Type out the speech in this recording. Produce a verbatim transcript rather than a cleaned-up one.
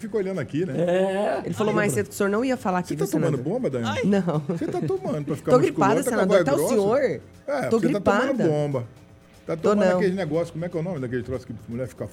Fico olhando aqui, né? É. Ele falou mais cedo que o senhor não ia falar aqui. Você tá tomando senador. bomba, Dani? Ai. Não. Você tá tomando pra ficar musculoso. Tô gripada, senador. Até o senhor. É, Tô você gripada. tá tomando bomba. Tá tomando aquele negócio, como é que é o nome daquele troço que a mulher fica